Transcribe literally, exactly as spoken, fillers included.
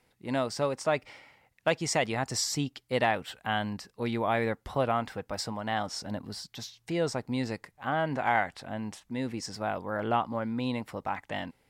you know. So it's like, like you said, you had to seek it out, and or you were either put onto it by someone else, and it was just feels like music and art and movies as well were a lot more meaningful back then.